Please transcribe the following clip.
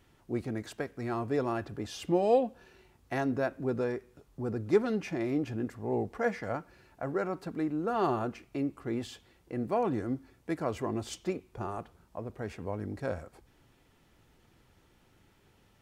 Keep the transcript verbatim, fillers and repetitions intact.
we can expect the alveoli to be small, and that with a, with a given change in intrapleural pressure, a relatively large increase in volume, because we're on a steep part of the pressure volume curve.